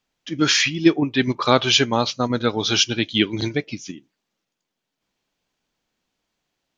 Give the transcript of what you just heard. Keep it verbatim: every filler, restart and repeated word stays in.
über viele undemokratische Maßnahmen der russischen Regierung hinweggesehen.